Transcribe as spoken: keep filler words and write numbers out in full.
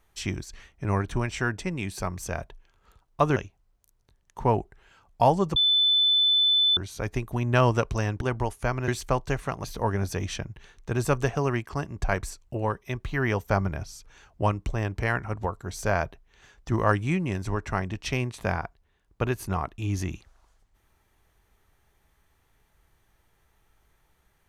issues in order to ensure continue, some said. Others, quote, all of the I think we know that Planned liberal feminists felt differently. Organization that is of the Hillary Clinton types or imperial feminists, one Planned Parenthood worker said. Through our unions, we're trying to change that, but it's not easy.